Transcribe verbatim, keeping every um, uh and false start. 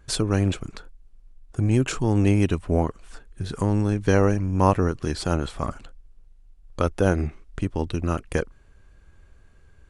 This arrangement, the mutual need of warmth, is only very moderately satisfied, but then people do not get